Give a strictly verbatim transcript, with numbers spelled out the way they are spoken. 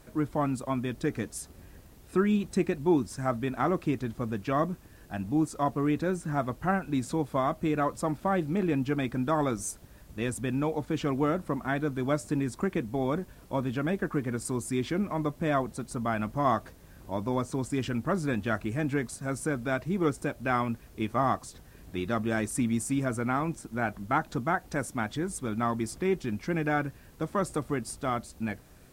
refunds on their tickets. Three ticket booths have been allocated for the job, and booths operators have apparently so far paid out some five million Jamaican dollars. There's been no official word from either the West Indies Cricket Board or the Jamaica Cricket Association on the payouts at Sabina Park, although Association President Jackie Hendricks has said that he will step down if asked. The W I C B C has announced that back-to-back test matches will now be staged in Trinidad, the first of which starts next